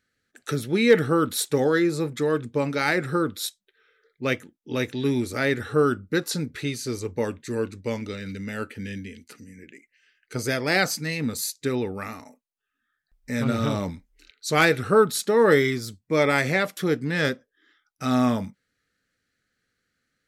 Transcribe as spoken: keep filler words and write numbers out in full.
because we had heard stories of George Bunga. I had heard, like like Luz, I had heard bits and pieces about George Bunga in the American Indian community, because that last name is still around. And uh-huh. um, so I had heard stories, but I have to admit, um,